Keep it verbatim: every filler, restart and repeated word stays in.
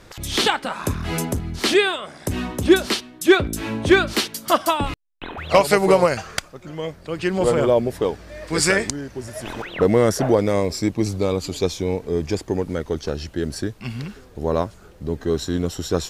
Comment fait-vous, gamin? Tranquillement. Tranquillement, frère. Là, mon frère. Posé? Oui, positif. Ben, moi, c'est Bouana, c'est président de l'association euh, Just Promote My Culture, J P M C. Mm-hmm. Voilà. Donc, euh, c'est une association